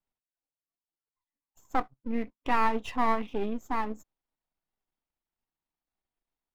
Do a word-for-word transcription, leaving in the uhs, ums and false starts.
十月芥菜起勢